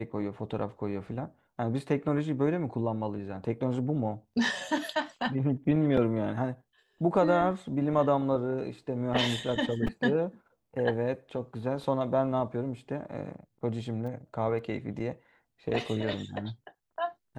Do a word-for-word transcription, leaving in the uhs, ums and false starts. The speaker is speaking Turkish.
şey koyuyor, fotoğraf koyuyor filan. Hani biz teknolojiyi böyle mi kullanmalıyız yani? Teknoloji bu mu? Bil- Bilmiyorum yani. Hani bu kadar bilim adamları işte mühendisler çalıştı. Evet, çok güzel. Sonra ben ne yapıyorum işte e, kocacığımla kahve keyfi diye şeye koyuyorum yani.